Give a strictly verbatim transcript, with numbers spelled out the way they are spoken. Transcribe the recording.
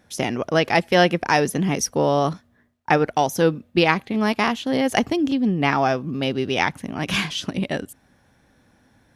understand. Like, I feel like if I was in high school, I would also be acting like Ashley is. I think even now I would maybe be acting like Ashley is.